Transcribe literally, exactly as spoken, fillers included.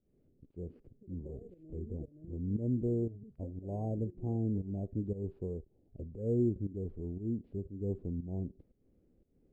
just evil. They don't remember a lot of time, and that can go for a day, it can go for weeks, it can go for months.